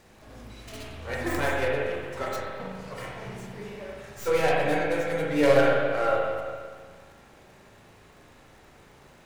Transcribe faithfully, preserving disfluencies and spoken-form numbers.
Right, it's not get it? Gotcha. Okay. So yeah, and then there's going to be a, a